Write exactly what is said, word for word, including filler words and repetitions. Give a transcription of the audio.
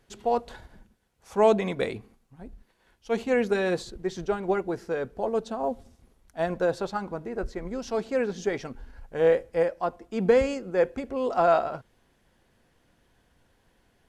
spot fraud in eBay, right? So here is this, this is joint work with uh, Polo Chow and uh, Shashank Pandit at C M U. So here is the situation. Uh, uh, at eBay, the people uh,